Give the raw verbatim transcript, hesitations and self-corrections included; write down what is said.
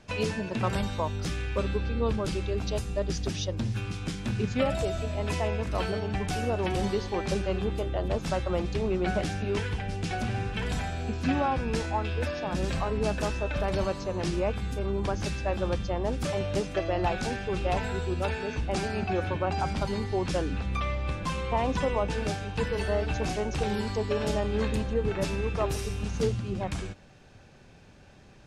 it in the comment box. For booking or more details, check the description. If you are facing any kind of problem in booking a room in this hotel, then you can tell us by commenting. We will help you. If you are new on this channel or you have not subscribed our channel yet, then you must subscribe our channel and press the bell icon so that you do not miss any video of our upcoming hotel. Thanks for watching the video till the end. So friends, will meet again in a new video with a new property. Be safe, be happy.